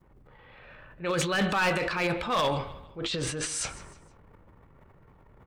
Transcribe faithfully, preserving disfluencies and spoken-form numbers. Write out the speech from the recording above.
And it was led by the Kayapo, which is this